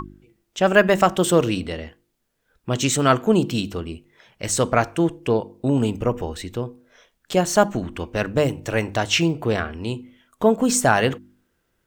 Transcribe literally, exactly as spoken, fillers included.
Ci avrebbe fatto sorridere, ma ci sono alcuni titoli, e soprattutto uno in proposito, che ha saputo per ben trentacinque anni conquistare il